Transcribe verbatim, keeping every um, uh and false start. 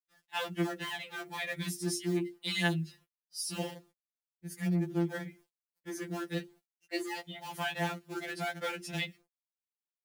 After banning on Buena Vista Street and Soul is coming to Blueberry. Is it worth it? Is it? You will find out. We're going to talk about it tonight.